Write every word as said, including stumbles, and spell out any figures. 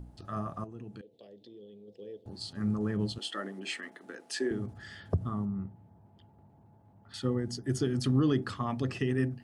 uh, a little bit by dealing with labels, and the labels are starting to shrink a bit too. Um, so it's it's a, it's a really complicated